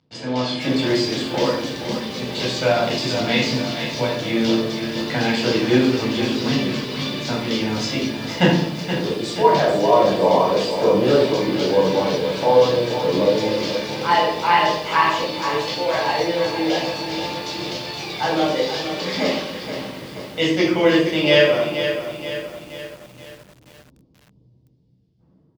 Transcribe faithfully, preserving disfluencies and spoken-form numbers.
They want futuristic sport. It's just, uh, it's just amazing what you can actually do from just winning. It's something you don't see. The sport has a lot of draw. It's still millions of people worldwide. They're following it, they're loving it. I, I have a passion for the sport. I really do like it. I love it. It's the coolest thing ever.